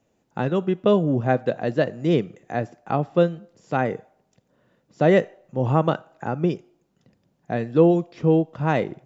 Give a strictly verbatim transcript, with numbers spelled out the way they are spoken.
I know people who have the exact name as Alfian Sa'at Syed Mohamed Ahmed and Loh Choo Kiat